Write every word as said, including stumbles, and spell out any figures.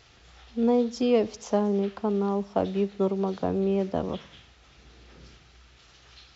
найди официальный канал хабиб нурмагомедов